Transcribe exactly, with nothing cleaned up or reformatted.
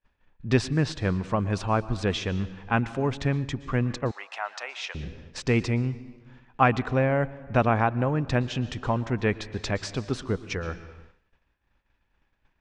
dismissed him from his high position, and forced him to print a recantation, stating, "I declare that I had no intention to contradict the text of the Scripture."